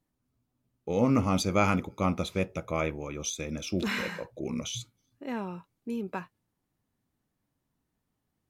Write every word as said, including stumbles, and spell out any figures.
Onhan se vähän niin kuin kantaisi vettä kaivoon, jos ei ne suhteet ole kunnossa. Joo, niinpä.